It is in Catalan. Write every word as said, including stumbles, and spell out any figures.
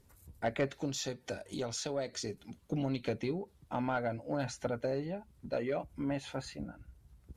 Aquest concepte i el seu èxit comunicatiu amaguen una estratègia d'allò més fascinant.